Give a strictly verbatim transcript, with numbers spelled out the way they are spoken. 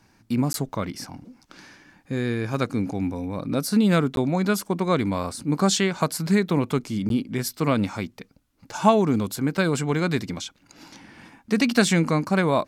今そかりさん、えー、はだくんこんばんは。夏になると思い出すことがあります。昔初デートの時にレストランに入ってタオルの冷たいおしぼりが出てきました。出てきた瞬間、彼は